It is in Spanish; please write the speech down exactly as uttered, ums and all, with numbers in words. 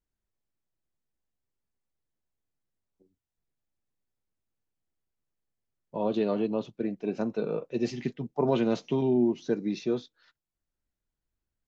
Oye, oye, no, súper interesante. Es decir, que tú promocionas tus servicios